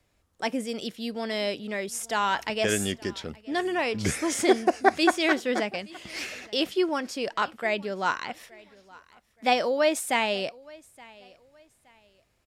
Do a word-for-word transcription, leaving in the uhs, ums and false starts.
Like as in if you want to, you know, start, I guess. Get a new kitchen. No, no, no. Just listen. Be serious for a second. If you want to upgrade your life, they always say